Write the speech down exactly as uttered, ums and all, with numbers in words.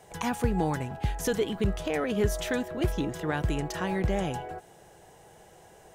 every morning so that you can carry His truth with you throughout the entire day.